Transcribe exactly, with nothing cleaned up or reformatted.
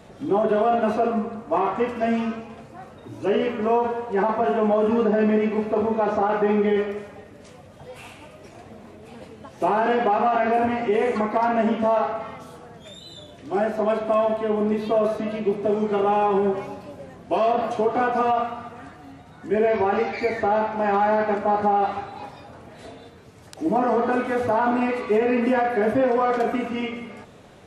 नौजवान नस्ल वाकिफ नहीं, ज़ईफ लोग यहाँ पर जो मौजूद है मेरी गुफ्तगू का साथ देंगे। सारे बाबा नगर में एक मकान नहीं था। मैं समझता हूँ कि उन्नीस सौ अस्सी की गुफ्तगू कर रहा हूँ, बहुत छोटा था। मेरे वालिद के साथ मैं आया करता था। उमर होटल के सामने एक एयर इंडिया कैफे हुआ करती थी।